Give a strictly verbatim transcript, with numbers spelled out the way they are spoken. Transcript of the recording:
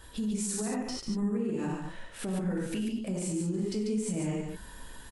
He swept Maria from her feet as he lifted his head.